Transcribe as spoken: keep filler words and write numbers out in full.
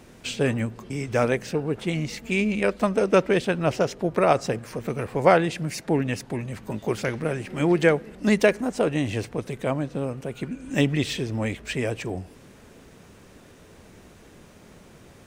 Szczeniuk i Darek Sobociński. I odtąd datuje się nasza współpraca i fotografowaliśmy wspólnie, wspólnie w konkursach braliśmy udział. No i tak na co dzień się spotykamy, to taki najbliższy z moich przyjaciół.